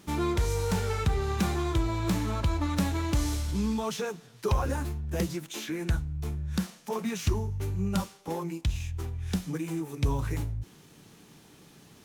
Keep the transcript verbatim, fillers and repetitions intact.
Може, доля та дівчина, побіжу на поміч, мрію в ноги